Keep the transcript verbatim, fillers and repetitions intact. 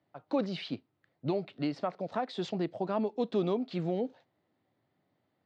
à codifier. Donc les smart contracts, ce sont des programmes autonomes qui vont